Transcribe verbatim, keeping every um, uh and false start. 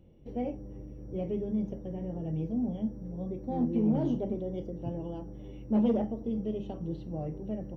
Il avait donné cette valeur à la maison, hein, vous vous rendez compte? Puis moi, je lui avais donné cette valeur-là. Il m'avait apporté une belle écharpe de soie, il pouvait la porter.